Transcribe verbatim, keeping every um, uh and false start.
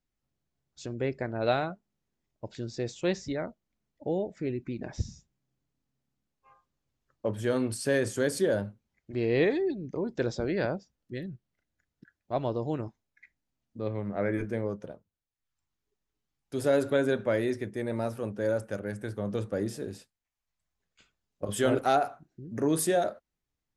Opción B, Canadá. Opción C, Suecia o Filipinas. Opción C, Suecia. Bien. Uy, te la sabías. Bien. Vamos, dos uno. dos uno. A ver, yo tengo otra. ¿Tú sabes cuál es el país que tiene más fronteras terrestres con otros países? Opción A, Rusia.